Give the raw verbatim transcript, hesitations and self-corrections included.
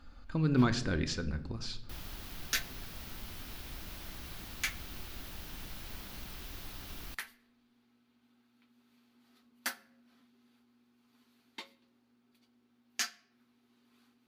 Come into my study, said Nicholas.